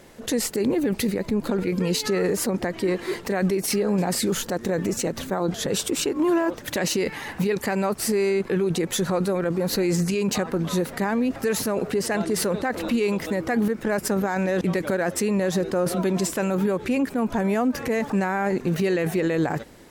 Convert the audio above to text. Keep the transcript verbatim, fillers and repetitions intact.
Czystej. Nie wiem, czy w jakimkolwiek mieście są takie tradycje. U nas już ta tradycja trwa od sześciu siedmiu lat. W czasie Wielkanocy ludzie przychodzą, robią sobie zdjęcia pod drzewkami. Zresztą piesanki są tak piękne, tak wypracowane i dekoracyjne, że to będzie stanowiło piękną pamiątkę na wiele, wiele lat.